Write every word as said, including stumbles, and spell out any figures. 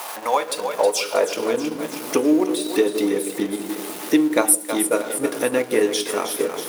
erneuten Ausschreitungen droht der D F B dem Gastgeber mit einer Geldstrafe.